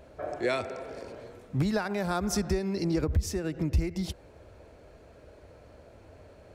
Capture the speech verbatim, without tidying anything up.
Ja. Wie lange haben Sie denn in Ihrer bisherigen Tätigkeit